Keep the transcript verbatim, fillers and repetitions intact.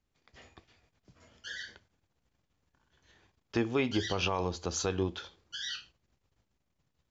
ты выйди пожалуйста салют